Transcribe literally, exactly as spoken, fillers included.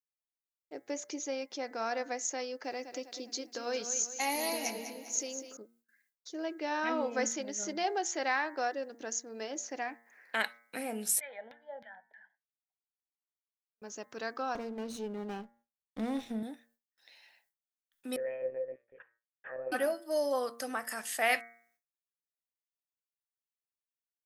Eu pesquisei aqui agora, vai sair o Karate Kid dois É. em dois mil e vinte e cinco. Que É legal! Vai muito ser no legal. cinema, será? Agora, no próximo mês, será? Ah, é, não sei, eu não vi a data. Mas é por agora, eu imagino, né? Uhum. Agora eu vou tomar café.